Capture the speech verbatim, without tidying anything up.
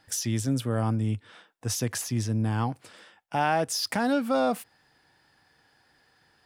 seasons. We're on the, the sixth season now. Uh, it's kind of a